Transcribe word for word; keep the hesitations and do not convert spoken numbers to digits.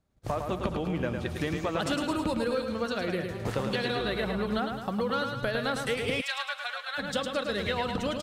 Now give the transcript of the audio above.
Fast का वो मिला मुझे फ्लेम वाला। अच्छा रुको रुको, मेरे को मेरे पास एक आइडिया है। क्या करना है कि हम लोग ना हम लोग ना पहले ना एक एक जगह पे खड़े होकर ना जंप करते रहेंगे और जो